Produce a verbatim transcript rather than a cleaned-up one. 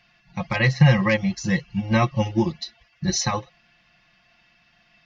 Aparece en el remix de "Knock on Wood" de South.